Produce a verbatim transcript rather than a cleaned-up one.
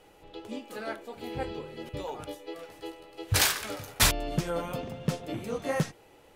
He can I fucking headbutt him? Go. You're, you'll get